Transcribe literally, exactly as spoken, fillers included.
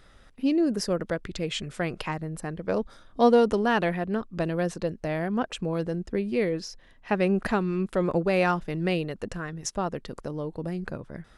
He knew the sort of reputation Frank had in Centerville, although the latter had not been a resident there much more than three years, having come from away off in Maine at the time his father took the local bank over.